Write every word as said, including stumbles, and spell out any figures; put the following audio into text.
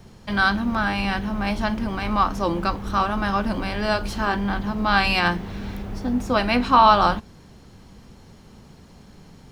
นะทำไมอ่ะทำไมฉันถึงไม่เหมาะสมกับเขาทำไมเขาถึงไม่เลือกฉันนะทำไมอ่ะฉันสวยไม่พอเหรอ